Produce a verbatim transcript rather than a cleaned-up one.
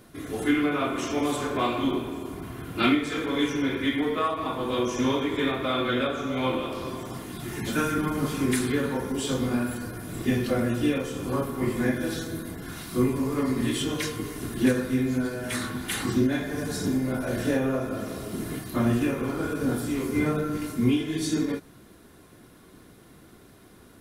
Οφείλουμε να βρισκόμαστε παντού, να μην ξεχωρίσουμε τίποτα από τα ουσιώδη και να τα αγκαλιάσουμε όλα. Μετά την όμορφη ομιλία που ακούσαμε για την Παναγία στον πρότυπο γυναίκας, θέλω να μιλήσω για την γυναίκα στην αρχαία Ελλάδα. Η Παναγία Ρόδα ήταν αυτή η οποία μίλησε με